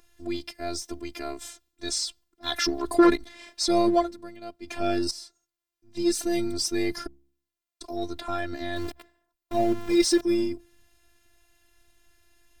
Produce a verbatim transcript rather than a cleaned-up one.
week as the week of this actual recording. So I wanted to bring it up because these things, they occur all the time, and I'll basically